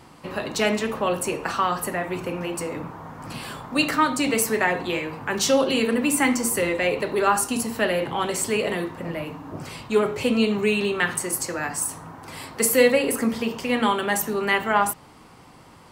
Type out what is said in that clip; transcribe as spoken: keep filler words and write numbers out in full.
Put gender equality at the heart of everything they do. We can't do this without you, and shortly you're going to be sent a survey that we'll ask you to fill in honestly and openly. Your opinion really matters to us. The survey is completely anonymous. We will never ask